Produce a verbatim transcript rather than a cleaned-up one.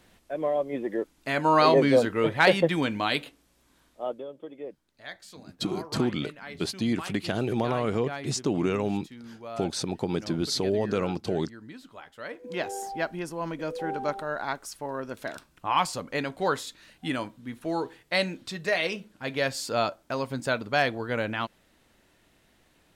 M R L Music Group. M R L Music Group. How you doing, Mike? Uh, doing pretty good. Tullbestyr, för det kan ju, man har ju hört historier om folk som har kommit till U S A där de har tagit... Yes, yep, he's the one we go through to book our acts for the fair. Awesome, and of course, you know, before, and today, I guess, uh, elephants out of the bag, we're going to announce